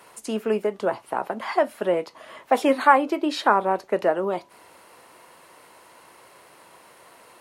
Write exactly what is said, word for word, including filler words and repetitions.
i flwyddyn diwethaf yn hyfryd, felly rhaid i ni siarad gyda nhw eto.